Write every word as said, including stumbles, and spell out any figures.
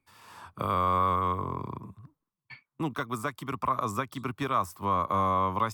Ну, как бы за, киберпро... за киберпиратство в России